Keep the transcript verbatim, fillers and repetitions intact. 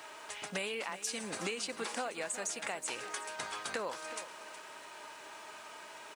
매일 아침 네 시부터 여섯 시까지 또